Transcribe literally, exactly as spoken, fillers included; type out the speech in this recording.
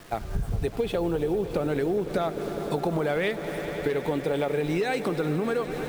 Después ya a uno le gusta o no le gusta, o cómo la ve, pero contra la realidad y contra los números